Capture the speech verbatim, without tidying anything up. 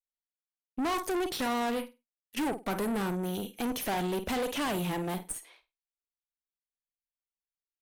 Maten är klar, ropade Nanny en kväll i Pelle Kaj-hemmet.